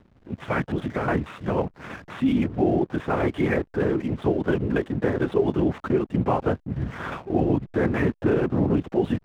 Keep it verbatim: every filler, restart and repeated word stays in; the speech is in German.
zweitausendeins, ja, sie, wo der Seigi hat äh, im Soda, im legendären Soda aufgehört im Baden. Und dann hat äh, Bruno Esposito